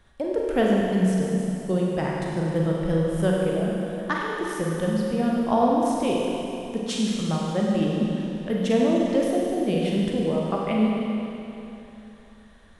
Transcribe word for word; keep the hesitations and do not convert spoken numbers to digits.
In the present instance, going back to the liver pill circular, I had the symptoms beyond all mistake, the chief among them being a general disinclination to work of any